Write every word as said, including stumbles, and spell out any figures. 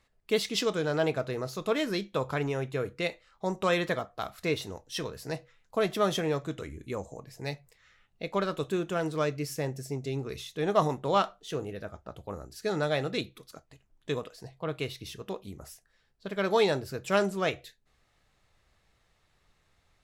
形式主語というのは何かと言いますと、とりあえず一頭仮に置いておいて、本当は入れたかった不定詞の主語ですね。これ一番後ろに置くという用法ですね。これだと to translate this sentence into English というのが本当は主語に入れたかったところなんですけど、長いので it を使っているということですね。これは形式主語と言います。それからごいなんですが、translate。